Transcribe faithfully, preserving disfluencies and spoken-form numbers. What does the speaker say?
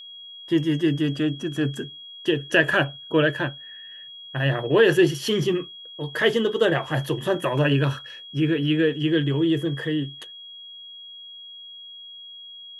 这这这这这这这这这再看过来看，哎呀，我也是心情，我开心的不得了，还总算找到一个一个一个一个刘医生可以。